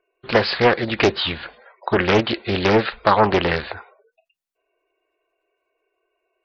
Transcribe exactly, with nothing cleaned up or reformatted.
la sphère éducative, collègues, élèves, parents d'élèves.